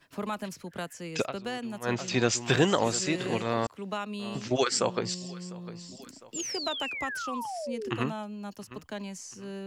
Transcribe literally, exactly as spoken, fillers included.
Formatem współpracy jest Also, B B N du na co meinst, wie dzień das drin aussieht z oder klubami wo es auch ist? i chyba tak patrząc nie tylko Mhm. na, na to Mhm. spotkanie z